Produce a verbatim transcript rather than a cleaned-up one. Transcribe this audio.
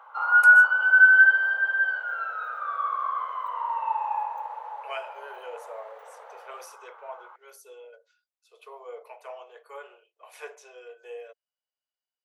Ouais, oui, ça, ça devrait aussi dépendre de plus, euh, surtout euh, quand tu es en école. En fait, euh, les,